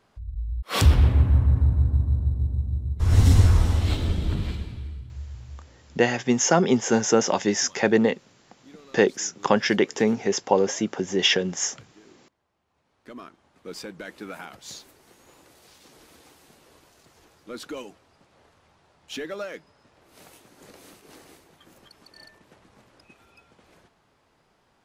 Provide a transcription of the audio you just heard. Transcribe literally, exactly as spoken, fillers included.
There have been some instances of his cabinet picks contradicting his policy positions. Come on, let's head back to the house. Let's go. Shake a leg.